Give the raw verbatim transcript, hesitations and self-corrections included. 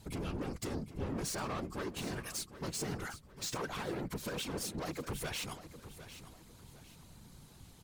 Looking on LinkedIn, you'll miss out on great candidates like Sandra. Start hiring professionals like a professional.